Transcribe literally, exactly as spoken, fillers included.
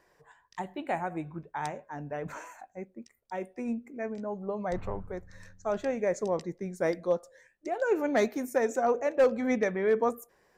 I think I have a good eye, and I, I think, I think, let me not blow my trumpet. So I'll show you guys some of the things I got. They're not even my kids' size, so I'll end up giving them away. But